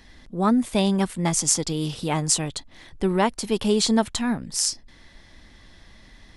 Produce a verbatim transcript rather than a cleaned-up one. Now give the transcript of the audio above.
"One thing of necessity," he answered, "the rectification of terms."